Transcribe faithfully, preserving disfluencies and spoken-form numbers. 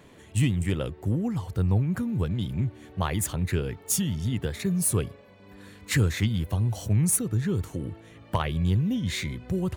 孕育了古老的农耕文明，埋藏着记忆的深邃。这是一方红色的热土，百年历史波涛